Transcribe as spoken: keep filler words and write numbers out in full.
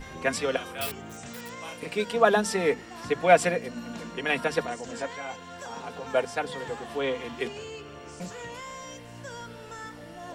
que han sido elaborados. ¿Qué, qué balance se puede hacer en, en primera instancia para comenzar ya a, a conversar sobre lo que fue el, el